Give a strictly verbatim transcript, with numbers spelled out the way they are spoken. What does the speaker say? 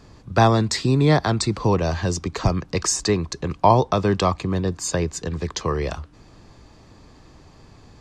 Ballantinia antipoda has become extinct in all other documented sites in Victoria.